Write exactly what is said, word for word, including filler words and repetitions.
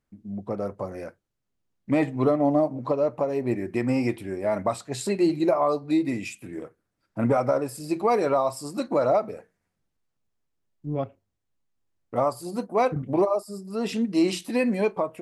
bu kadar paraya. Mecburen ona bu kadar parayı veriyor. Demeye getiriyor. Yani başkasıyla ilgili algıyı değiştiriyor. Hani bir adaletsizlik var ya, rahatsızlık var abi. Var. Rahatsızlık var. Bu rahatsızlığı şimdi değiştiremiyor. Patron